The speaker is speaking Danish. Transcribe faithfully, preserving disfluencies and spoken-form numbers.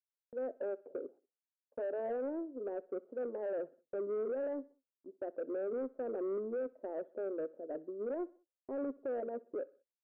Okej. Koronu nas je sve malo poljubile i svakodnevnica nam nije kao što je nekada bilo, ali to nas je